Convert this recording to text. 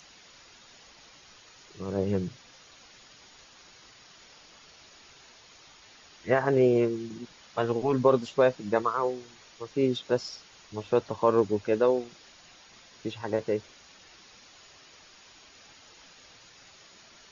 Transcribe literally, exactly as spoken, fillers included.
ولا يهم. يعني مشغول برضه شوية في الجامعة، ومفيش بس مشروع تخرج وكده، ومفيش حاجة تاني.